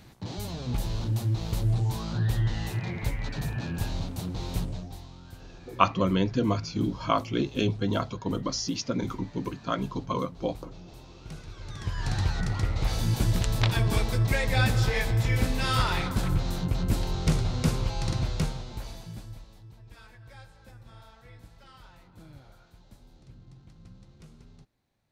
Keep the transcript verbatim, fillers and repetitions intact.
Attualmente Matthew Hartley è impegnato come bassista nel gruppo britannico power pop.